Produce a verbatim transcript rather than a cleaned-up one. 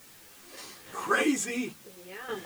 Crazy. Yeah.